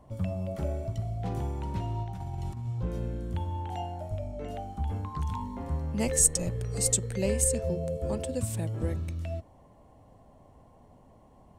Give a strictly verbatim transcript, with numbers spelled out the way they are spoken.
Next step is to place the hoop onto the fabric.